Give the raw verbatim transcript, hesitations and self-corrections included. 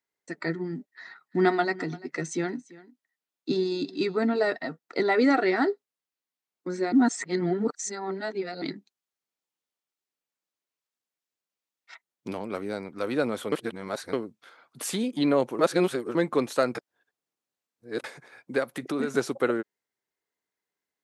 sacar un una mala calificación. Y y bueno, la eh, en la vida real, o sea, más en un museo nadie va a No, la vida no la vida no es solo más sí y no, por más que no se vuelven constante, eh, de aptitudes de supervi